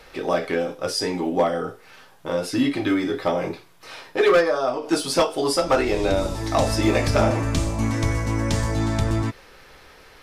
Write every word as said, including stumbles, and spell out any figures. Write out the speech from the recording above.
get like a, a single wire. Uh, so you can do either kind. Anyway, I uh, hope this was helpful to somebody, and uh, I'll see you next time.